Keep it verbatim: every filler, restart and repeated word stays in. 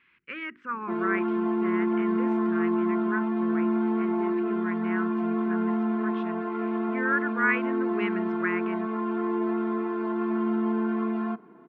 It's all right, he said, and this time in a gruff voice, as if he were announcing some misfortune. You're to ride in the women's wagon.